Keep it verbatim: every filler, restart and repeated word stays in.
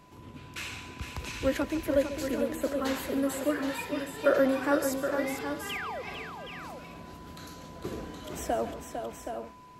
We're shopping for like cleaning supplies in the store for Ernie's house. For Ernie's house. So, so, so.